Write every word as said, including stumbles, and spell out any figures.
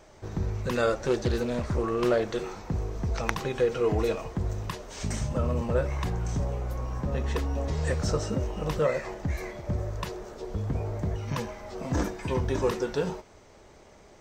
ഇതിൻ്റെ അകത്ത് വെച്ചിട്ട് ഇതിനെ ഫുള്ളായിട്ട് കംപ്ലീറ്റ് ആയിട്ട് റോൾ ചെയ്യണം. അതാണ് നമ്മുടെ ലക്ഷ്യം. എക്സസ് എടുത്ത് കളയാം. കൂട്ടി കൊടുത്തിട്ട്